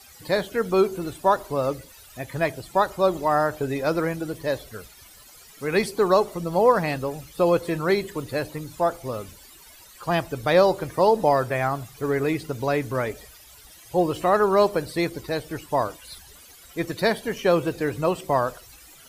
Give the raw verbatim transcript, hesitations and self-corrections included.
Tester boot to the spark plug and connect the spark plug wire to the other end of the tester. Release the rope from the mower handle so it's in reach when testing the spark plug. Clamp the bale control bar down to release the blade brake. Pull the starter rope and see if the tester sparks. If the tester shows that there's no spark,